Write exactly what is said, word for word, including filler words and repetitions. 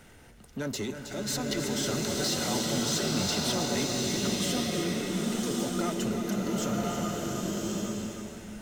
因此喺新政府上台嘅時候，同四年前相比，咁相對呢個國家從根本上